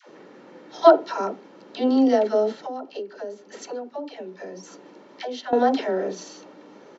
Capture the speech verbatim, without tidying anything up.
HortPark, Unilever four acres Singapore campus, and Sharma Terrace.